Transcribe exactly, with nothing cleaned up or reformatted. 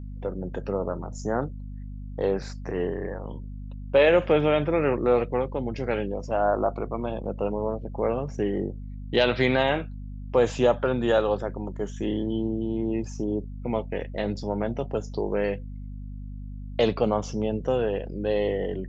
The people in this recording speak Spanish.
actualmente programación. Este, pero pues obviamente lo, lo recuerdo con mucho cariño. O sea, la prepa me, me trae muy buenos recuerdos y, y al final, pues sí aprendí algo. O sea, como que sí, sí, como que en su momento pues tuve el conocimiento de, del